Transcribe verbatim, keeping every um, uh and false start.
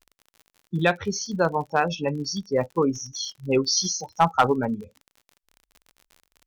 Il apprécie davantage la musique et la poésie, mais aussi certains travaux manuels.